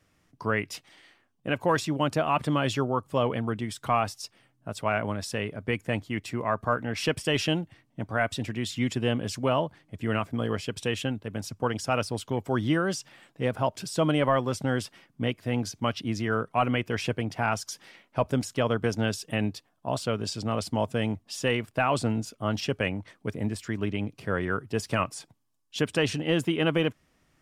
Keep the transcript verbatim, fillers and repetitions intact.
Great. And of course, you want to optimize your workflow and reduce costs. That's why I want to say a big thank you to our partner, ShipStation, and perhaps introduce you to them as well. If you're not familiar with ShipStation, they've been supporting Side Hustle School for years. They have helped so many of our listeners make things much easier, automate their shipping tasks, help them scale their business, and also, this is not a small thing, save thousands on shipping with industry-leading carrier discounts. ShipStation is the innovative